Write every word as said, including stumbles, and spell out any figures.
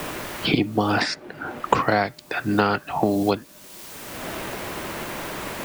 He must crack the nut who would